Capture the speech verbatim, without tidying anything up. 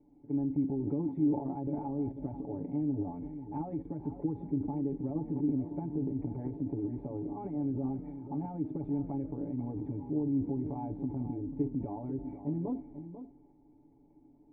recommend people go to are either AliExpress or Amazon. AliExpress, of course, you can find it relatively inexpensive in comparison to the resellers on Amazon. On AliExpress, you're going to find it for anywhere between forty, forty-five, sometimes even fifty dollars. And in most, in most